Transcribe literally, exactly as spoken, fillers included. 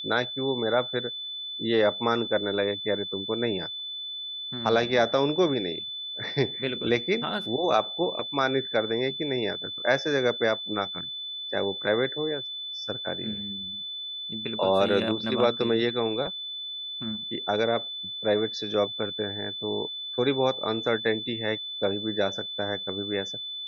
ना कि वो मेरा फिर ये अपमान करने लगे कि अरे तुमको नहीं आता। हालांकि हम्म। आता उनको भी नहीं बिल्कुल। लेकिन हाँ। वो आपको अपमानित कर देंगे कि नहीं आता, तो ऐसे जगह पे आप ना करो, चाहे वो प्राइवेट हो या सरकारी हो। हम्म। ये बिल्कुल सही और है, आपने दूसरी बात बात तो मैं कही। ये कहूंगा हम्म। कि अगर आप प्राइवेट से जॉब करते हैं तो थोड़ी बहुत अनसर्टेनिटी है कि कभी भी जा सकता है, कभी भी ऐसा।